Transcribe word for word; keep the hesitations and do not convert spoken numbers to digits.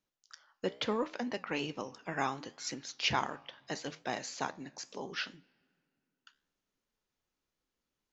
The turf and the gravel around it seems charred as if by a sudden explosion.